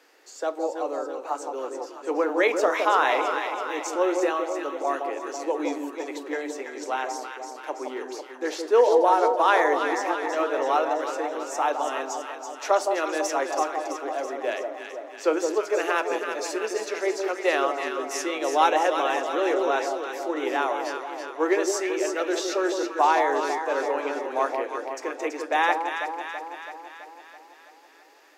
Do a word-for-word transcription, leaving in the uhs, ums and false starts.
several other possibilities. So when rates are high, it slows down the market. This is what we've been experiencing these last couple years. There's still a lot of buyers. You just have to know that a lot of them are sitting on the sidelines. Trust me on this, I talk to people every day. So this is what's going to happen. As soon as interest rates come down, and we've been seeing a lot of headlines really over the last forty-eight hours, we're going to see another surge of buyers that are going into the market. It's going to take us back